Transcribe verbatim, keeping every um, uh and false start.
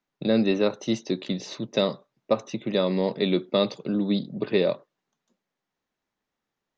L'un des artistes qu'il soutint particulièrement est le peintre Louis Bréhat.